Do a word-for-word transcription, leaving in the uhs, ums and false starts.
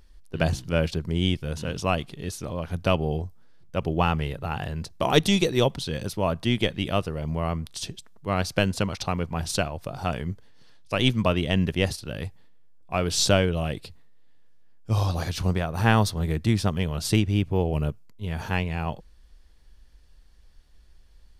the best version of me either. So it's like it's like a double double whammy at that end. But I do get the opposite as well. I do get the other end where I'm t- where I spend so much time with myself at home. It's like even by the end of yesterday, I was so like, oh, like I just want to be out of the house. I want to go do something. I want to see people. I want to, you know, hang out.